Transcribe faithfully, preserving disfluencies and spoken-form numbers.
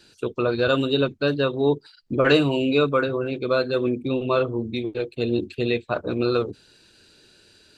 चुप लग जा रहा। मुझे लगता है जब वो बड़े होंगे और बड़े होने के बाद जब उनकी उम्र होगी, खेल खेले खा मतलब